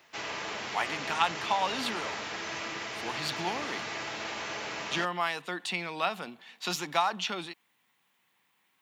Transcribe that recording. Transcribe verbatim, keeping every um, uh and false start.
Why did God call Israel? For his glory. Jeremiah thirteen eleven says that God chose